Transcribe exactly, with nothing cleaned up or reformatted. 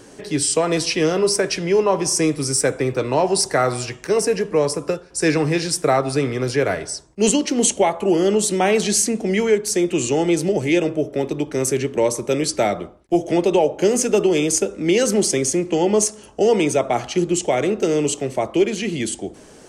que só neste ano sete mil novecentos e setenta novos casos de câncer de próstata sejam registrados em Minas Gerais. Nos últimos quatro anos, mais de cinco mil e oitocentos homens morreram por conta do câncer de próstata no estado. Por conta do alcance da doença, mesmo sem sintomas, homens a partir dos quarenta anos com fatores de risco